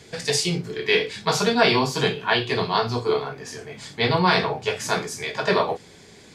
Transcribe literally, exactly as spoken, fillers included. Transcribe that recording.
めちゃくちゃシンプルで、まあそれが要するに相手の満足度なんですよね。目の前のお客さんですね。例えば